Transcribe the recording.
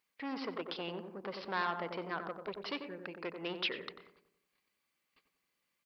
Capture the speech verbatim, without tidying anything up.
True, said the king, with a smile that did not look particularly good-natured.